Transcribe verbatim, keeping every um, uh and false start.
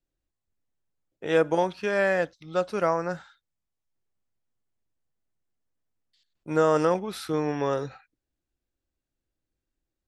E é bom que é tudo natural, né? Não, não costumo, mano.